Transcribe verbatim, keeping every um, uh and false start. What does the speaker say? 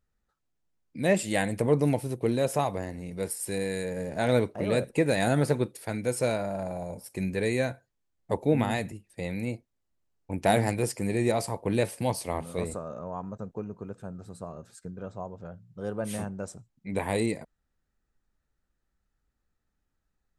ماشي، يعني انت برضه المفروض الكلية صعبة يعني، بس آه، اغلب الكليات ايوه. كده يعني. انا مثلا كنت في هندسة اسكندرية حكومة امم. عادي، فاهمني؟ وانت عارف امم. هندسة اسكندرية دي اصعب كلية في مصر حرفيا. اصلا او عامه كل كليات في هندسه صعبه في اسكندريه صعبه فعلا، ده غير بقى ان هي هندسه. ده حقيقة.